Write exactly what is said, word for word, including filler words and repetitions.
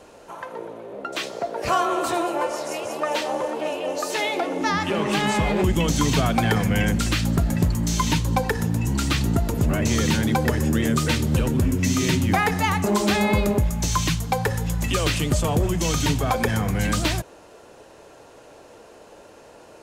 Yo, so what we gonna do about now, man? Right here, ninety point three F M, W B A U. Right back to me. Yo, King Saul, what we gonna do about now, man?